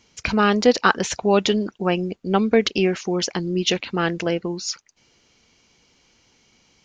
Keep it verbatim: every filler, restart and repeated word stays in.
Commanded at the squadron, wing, numbered air force and major command levels.